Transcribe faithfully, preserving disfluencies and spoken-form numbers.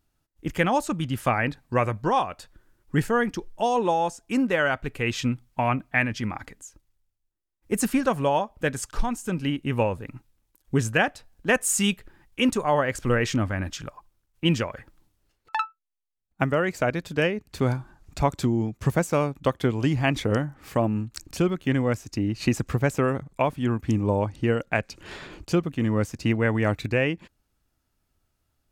It can also be defined rather broad, referring to all laws in their application on energy markets. It's a field of law that is constantly evolving. With that, let's seek into our exploration of energy law. Enjoy. I'm very excited today to talk to Professor Doctor Lee Hancher from Tilburg University. She's a professor of European law here at Tilburg University, where we are today.